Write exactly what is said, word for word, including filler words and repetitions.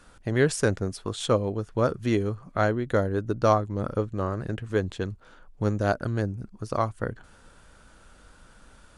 and your sentence will show with what view I regarded the dogma of non-intervention when that amendment was offered.